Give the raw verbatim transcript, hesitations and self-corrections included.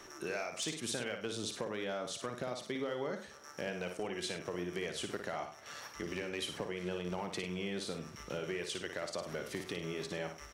uh, sixty percent of our business is probably uh, sprint car speedway work, and uh, forty percent probably the V eight Supercar. We've been doing this for probably nearly nineteen years, and uh, V eight Supercar stuff about fifteen years now.